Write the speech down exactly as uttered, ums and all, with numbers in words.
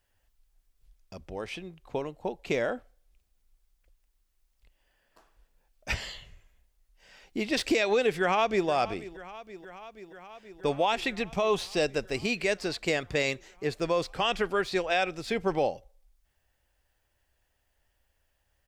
abortion, quote-unquote, care. You just can't win if you're Hobby Lobby. The Washington Post said that the He Gets Us campaign is the most controversial ad of the Super Bowl.